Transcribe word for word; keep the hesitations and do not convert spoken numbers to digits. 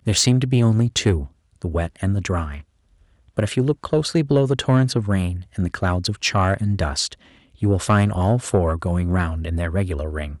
There seemed to be only two, the wet and the dry. But if you look closely below the torrents of rain and the clouds of char and dust, you will find all four going round in their regular ring.